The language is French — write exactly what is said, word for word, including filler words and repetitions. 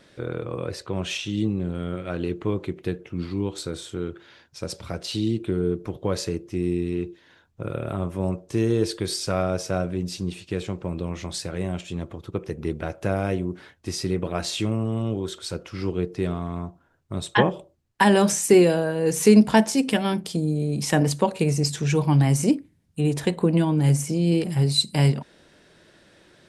Euh, est-ce qu'en Chine, euh, à l'époque et peut-être toujours, ça se, ça se pratique? Euh, pourquoi ça a été euh, inventé? Est-ce que ça, ça avait une signification pendant, j'en sais rien, je dis n'importe quoi, peut-être des batailles ou des célébrations? Ou est-ce que ça a toujours été un, un sport? Alors, c'est euh, c'est une pratique hein, qui, c'est un sport qui existe toujours en Asie. Il est très connu en Asie, Asie-